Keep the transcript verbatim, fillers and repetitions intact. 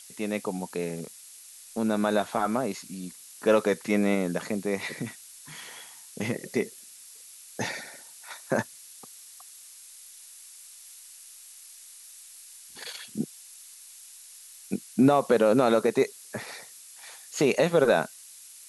tiene como que una mala fama y, y creo que tiene la gente... eh, ti- no, pero no, lo que te... Sí, es verdad.